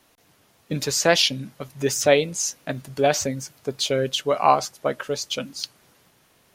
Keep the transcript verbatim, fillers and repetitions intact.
Intercession of the saints and the blessings of the Church were asked by Christians.